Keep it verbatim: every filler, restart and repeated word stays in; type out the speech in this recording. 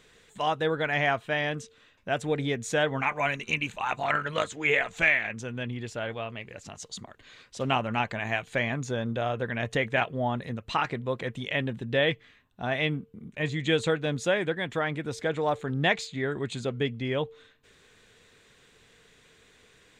thought they were going to have fans. That's what he had said. We're not running the Indy five hundred unless we have fans. And then he decided, well, maybe that's not so smart. So now they're not going to have fans, and uh, they're going to take that one in the pocketbook at the end of the day. Uh, and as you just heard them say, they're going to try and get the schedule out for next year, which is a big deal.